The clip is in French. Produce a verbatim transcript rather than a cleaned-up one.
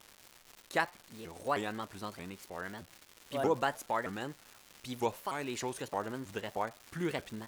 Cap, il est royalement plus entraîné que Spider-Man. Puis il ouais. va battre Spider-Man. Puis il va faire les choses que Spider-Man voudrait faire plus rapidement.